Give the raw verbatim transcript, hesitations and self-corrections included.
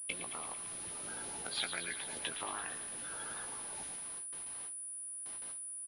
about the surrender to the divine.